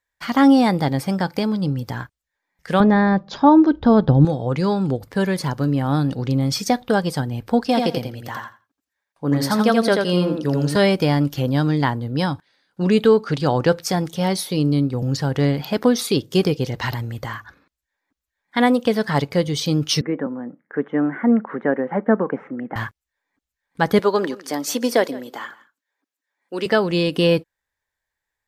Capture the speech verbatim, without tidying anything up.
사랑해야 한다는 생각 때문입니다. 그러나 처음부터 너무 어려운 목표를 잡으면 우리는 시작도 하기 전에 포기하게 됩니다. 오늘 성경적인 용서에 대한 개념을 나누며 우리도 그리 어렵지 않게 할 수 있는 용서를 해볼 수 있게 되기를 바랍니다. 하나님께서 가르쳐 주신 주기도문 그중 한 구절을 살펴보겠습니다. 마태복음 육 장 십이 절입니다. 우리가 우리에게